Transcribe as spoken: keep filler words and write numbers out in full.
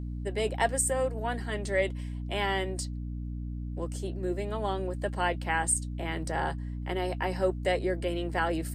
the big episode one hundred, and we'll keep moving along with the podcast. And uh, and I, I hope that you're gaining value